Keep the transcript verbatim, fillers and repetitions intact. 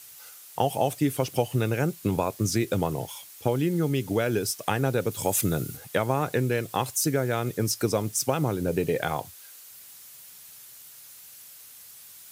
Auch auf die versprochenen Renten warten sie immer noch. Paulinho Miguel ist einer der Betroffenen. Er war in den achtziger Jahren insgesamt zweimal in der D D R.